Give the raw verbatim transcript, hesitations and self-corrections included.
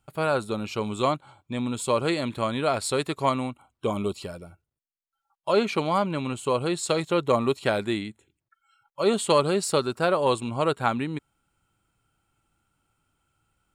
نفر از دانش آموزان نمونه سوال‌های امتحانی را از سایت کانون دانلود کردند. آیا شما هم نمونه سوال‌های سایت را دانلود کرده اید؟ آیا سوال‌های ساده‌تر آزمون‌ها را تمرین می